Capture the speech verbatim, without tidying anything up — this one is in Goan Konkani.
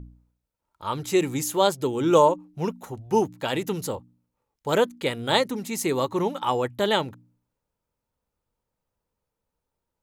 आमचेर विस्वास दवरलो म्हूण खुब्ब उपकारी तुमचो. परत केन्नाय तुमची सेवा करूंक आवडटलें आमकां.